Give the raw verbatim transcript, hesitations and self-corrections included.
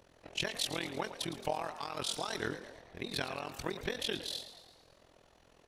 Check swing went too far on a slider, and he's out on three pitches.